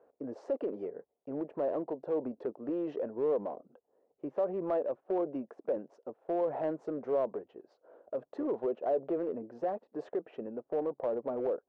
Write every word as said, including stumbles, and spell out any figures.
In the second year, in which my Uncle Toby took Liege and Roermond, he thought he might afford the expense of four handsome drawbridges, of two of which I have given an exact description in the former part of my work.